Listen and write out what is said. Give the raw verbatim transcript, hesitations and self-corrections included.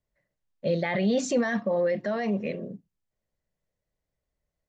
eh, larguísimas como Beethoven, que